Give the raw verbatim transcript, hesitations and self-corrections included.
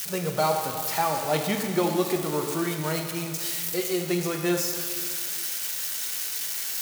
thing about the talent. Like, you can go look at the recruiting rankings and, and things like this.